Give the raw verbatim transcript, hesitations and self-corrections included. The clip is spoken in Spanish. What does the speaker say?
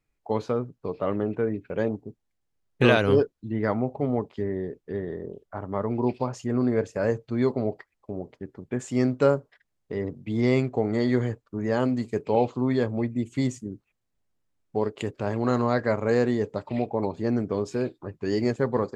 cosas totalmente diferentes. Claro. Entonces, digamos como que eh, armar un grupo así en la universidad de estudio, como que, como que tú te sientas eh, bien con ellos estudiando y que todo fluya, es muy difícil porque estás en una nueva carrera y estás como conociendo, entonces estoy en ese proceso